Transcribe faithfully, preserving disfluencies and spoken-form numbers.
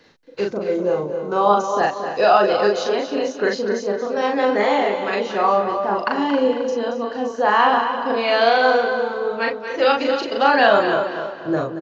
Eu também não. Nossa, eu olha, eu tinha aqueles crushes assim, quando eu era, né, mais jovem e tal. "Ai, se eu vou casar com coreano, vai ser uma vida tipo dorama". Não.